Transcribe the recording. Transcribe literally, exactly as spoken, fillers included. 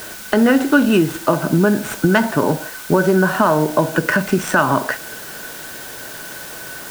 A notable use of Muntz metal was in the hull of the Cutty Sark.